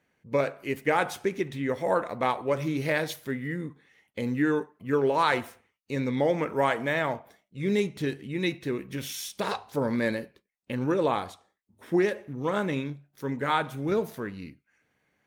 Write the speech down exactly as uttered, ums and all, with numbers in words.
But if God's speaking to your heart about what he has for you and your your life in the moment right now, you need to you need to just stop for a minute and realize, quit running from God's will for you.